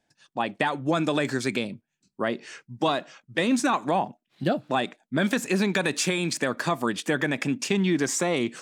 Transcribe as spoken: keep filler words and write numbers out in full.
Like, that won the Lakers a game, right? But Bane's not wrong. No. Like, Memphis isn't going to change their coverage. They're going to continue to say